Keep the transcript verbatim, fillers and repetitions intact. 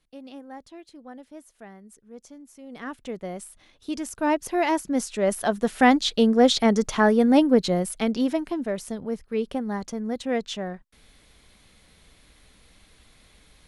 In a letter to one of his friends, written soon after this, he describes her as mistress of the French, English, and Italian languages, and even conversant with Greek and Latin literature.